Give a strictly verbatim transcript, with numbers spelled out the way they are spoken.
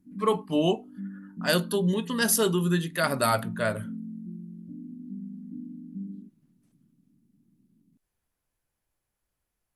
propor. Aí eu tô muito nessa dúvida de cardápio, cara.